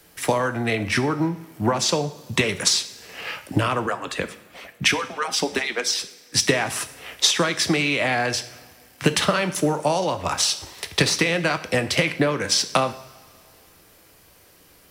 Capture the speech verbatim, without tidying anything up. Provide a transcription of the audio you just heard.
Florida named Jordan Russell Davis, not a relative. Jordan Russell Davis' death strikes me as the time for all of us to stand up and take notice of